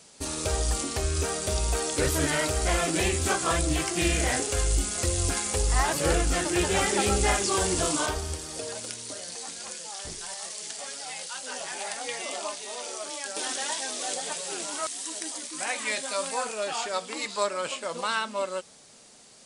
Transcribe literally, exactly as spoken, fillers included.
Köszönettel még csak annyit kérek, hát ördögügyet minden gondomat. Megjött a boros, a bíboros, a mámoros.